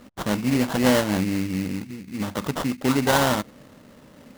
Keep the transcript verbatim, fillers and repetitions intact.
فدي حاجة يعني ما اعتقدش ان كل ده